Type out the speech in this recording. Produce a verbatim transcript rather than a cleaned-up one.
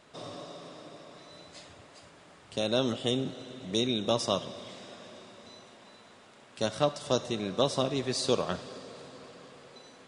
كلمح بالبصر، كخطفة البصر في السرعة.